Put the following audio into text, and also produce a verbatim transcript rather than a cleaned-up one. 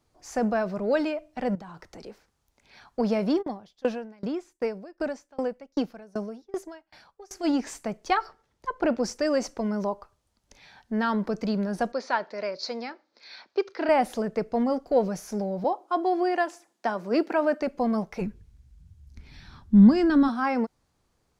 себе в ролі редакторів. Уявімо, що журналісти використали такі фразеологізми у своїх статтях та припустились помилок. Нам потрібно записати речення, підкреслити помилкове слово або вираз та виправити помилки. Ми намагаємося